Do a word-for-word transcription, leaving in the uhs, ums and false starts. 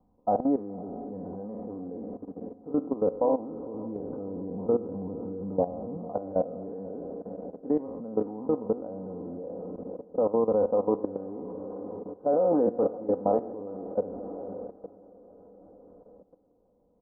அறிய வேண்டும் என்று நினைத்துள்ளேன். திருத்துதர் பவுல் உறுதியற்க முதல் துன்பத்திலிருந்து வாங்கும் அதிகாரம் இரண்டு இறைவசனங்கள் ஒன்று முதல் ஐந்துடைய சகோதர சகோதரிகளை கடவுளை பற்றிய மறைப்பொருளை அறிவித்தார்.